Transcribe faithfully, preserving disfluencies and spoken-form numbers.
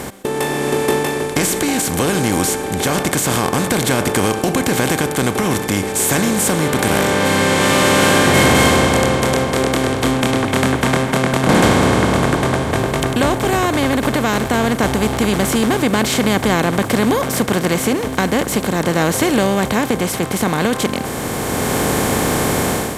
S B S World News ජාතික සහ අන්තර්ජාතිකව ඔබට වැදගත් වන ප්‍රවෘත්ති සැනින් සමීප කරයි. ලෝපුරා මේ වෙනකොට වාර්තා වන තත්ත්වවිත්ති විමසීම විමර්ශනය අපි ආරම්භ කරමු. සුපුරුදු ලෙසින් අද සිකුරාදා දවසේ ලෝ වටා විදේශ විත්ති සමාලෝචනය.